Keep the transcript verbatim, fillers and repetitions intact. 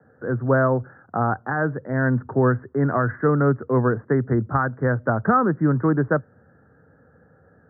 as well uh, as Aaron's course in our show notes over at stay paid podcast dot com. If you enjoyed this episode,